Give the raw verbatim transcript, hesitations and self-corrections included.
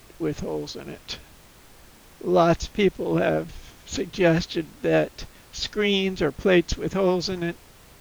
with holes in it. Lots of people have suggested that screens or plates with holes in it